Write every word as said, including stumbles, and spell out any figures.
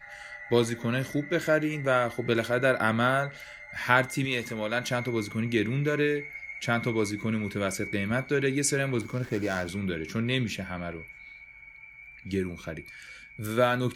بازیکنای خوب بخرین و خب بالاخره در عمل هر تیمی احتمالاً چند تا بازیکن گرون داره، چند تا بازیکن متوسط قیمت داره، یه سری هم بازیکن خیلی ارزون داره، چون نمیشه همه رو گرون خرید. و نکته